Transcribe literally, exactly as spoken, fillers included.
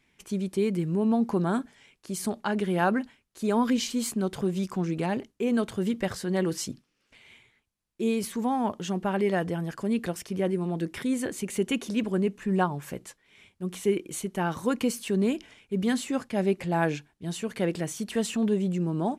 activités, des moments communs qui sont agréables, qui enrichissent notre vie conjugale et notre vie personnelle aussi. Et souvent, j'en parlais la dernière chronique, lorsqu'il y a des moments de crise, c'est que cet équilibre n'est plus là en fait. Donc c'est, c'est à re-questionner, et bien sûr qu'avec l'âge, bien sûr qu'avec la situation de vie du moment,